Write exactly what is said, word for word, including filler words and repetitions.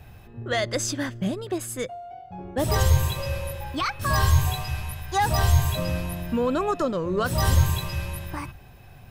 私はフェニベス。わたやっほーよ。物事の上っわ